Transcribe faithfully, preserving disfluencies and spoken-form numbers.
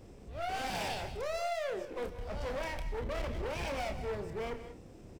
Yeah! Woo! A giraffe, we're going to grab that feels good.